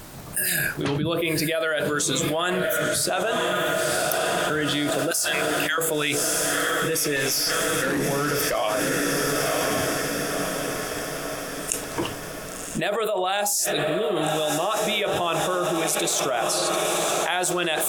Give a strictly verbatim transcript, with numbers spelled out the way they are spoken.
We will be looking together at verses one through seven. I encourage you to listen carefully. This is the very word of God. Nevertheless, the gloom will not be upon her who is distressed, as when at